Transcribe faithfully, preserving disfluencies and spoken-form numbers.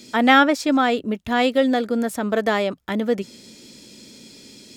അനാവശ്യമായി മിഠായികൾ നൽകുന്ന സമ്പ്രദായം അനുവദി